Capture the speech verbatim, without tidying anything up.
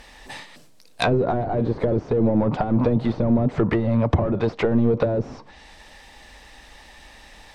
As I, I just got to say one more time, thank you so much for being a part of this journey with us.